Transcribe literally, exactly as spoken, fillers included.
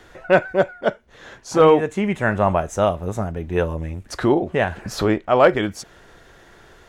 So I mean, the T V turns on by itself. That's not a big deal. I mean, it's cool. Yeah, it's sweet. I like it. It's